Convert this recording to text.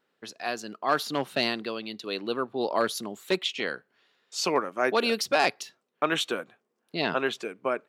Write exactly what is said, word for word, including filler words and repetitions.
as an Arsenal fan going into a Liverpool-Arsenal fixture. Sort of. I, what do you expect? Understood. Yeah. Understood. But